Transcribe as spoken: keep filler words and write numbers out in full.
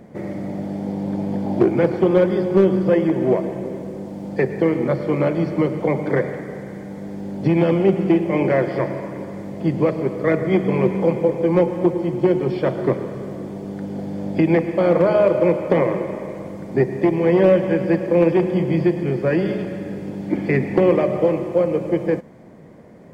Le nationalisme zaïrois est un nationalisme concret, dynamique et engageant, qui doit se traduire dans le comportement quotidien de chacun. Il n'est pas rare d'entendre des témoignages des étrangers qui visitent le Zaïre et dont la bonne foi ne peut être